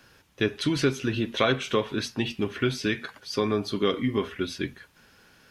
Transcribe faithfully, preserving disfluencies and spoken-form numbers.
Der zusätzliche Treibstoff ist nicht nur flüssig, sondern sogar überflüssig.